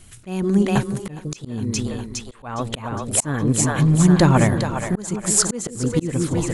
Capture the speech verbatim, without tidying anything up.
Family, family, thirteen, twelve, twelve sons, and one daughter, was exquisitely beautiful.